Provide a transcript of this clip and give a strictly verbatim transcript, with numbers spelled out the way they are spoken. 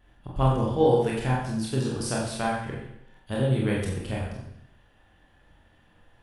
Upon the whole, the captain's visit was satisfactory, at any rate to the captain.